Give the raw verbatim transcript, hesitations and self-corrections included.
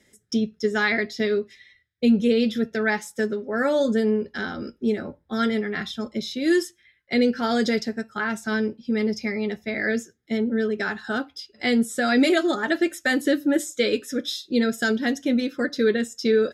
deep desire to engage with the rest of the world and, um, you know, on international issues. And in college, I took a class on humanitarian affairs and really got hooked. And so I made a lot of expensive mistakes, which, you know, sometimes can be fortuitous to